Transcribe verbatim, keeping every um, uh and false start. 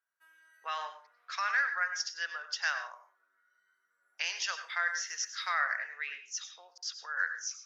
While Connor runs to the motel, Angel parks his car and reads Holt's words.